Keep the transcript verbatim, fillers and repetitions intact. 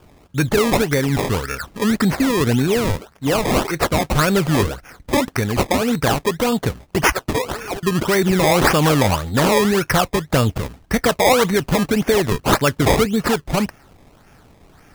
The days are getting shorter, and you can feel it in the air. Yep, it's that time of year. Pumpkin is finally back at Dunkin'. It's been craving all summer long, now in your cup at Dunkin'. Pick up all of your pumpkin favorites, like the signature pumpkin